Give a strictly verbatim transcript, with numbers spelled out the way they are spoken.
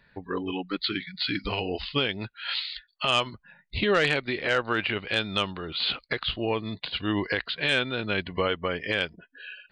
over a little bit so you can see the whole thing. Um, here I have the average of n numbers, x one through xn, and I divide by n.